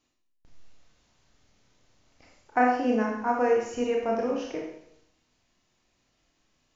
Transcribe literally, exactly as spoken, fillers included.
афина а вы сири подружки